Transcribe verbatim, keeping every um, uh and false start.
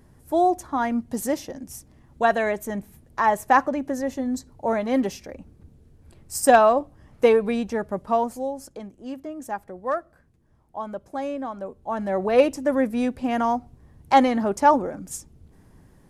full-time positions, whether it's in as faculty positions or in industry. So they read your proposals in the evenings after work, on the plane, on, the, on their way to the review panel, and in hotel rooms.